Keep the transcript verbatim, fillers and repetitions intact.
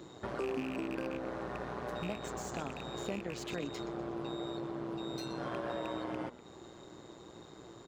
Next stop, Center Street.